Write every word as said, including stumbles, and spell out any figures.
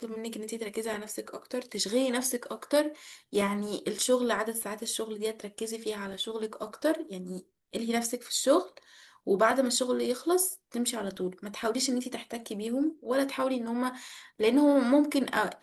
طلب منِّك إن أنتِ تركّزي على نَفْسِك أكتر، تشغلي نَفْسِك أكتر، يعني الشغل عدد ساعات الشغل ديّة تركّزي فيها على شغلِك أكتر، يعني الهي نَفْسِك في الشغل، وبعد ما الشغل يخلص تمشي على طول، ما تحاوليش إن أنتِ تحتكّي بيهم ولا تحاولي إن هُم لإن هو ممكن أ